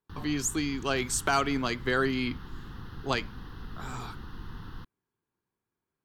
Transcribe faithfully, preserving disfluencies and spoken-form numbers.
obviously like spouting like very like uh,